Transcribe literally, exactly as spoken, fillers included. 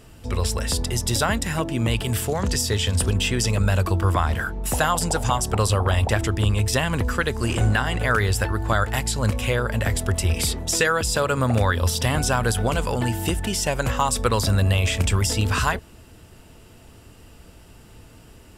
Hospitals List is designed to help you make informed decisions when choosing a medical provider. Thousands of hospitals are ranked after being examined critically in nine areas that require excellent care and expertise. Sarasota Memorial stands out as one of only fifty-seven hospitals in the nation to receive high